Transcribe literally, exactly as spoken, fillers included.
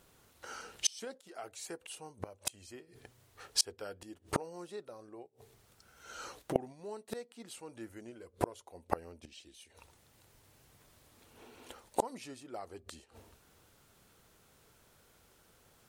Ceux qui acceptent sont baptisés, c'est-à-dire plongés dans l'eau, pour montrer qu'ils sont devenus les proches compagnons de Jésus. Comme Jésus l'avait dit,